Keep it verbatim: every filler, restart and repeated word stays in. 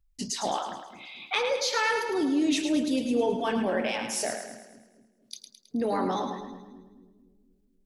to talk. And the child will usually give you a one-word answer. Normal.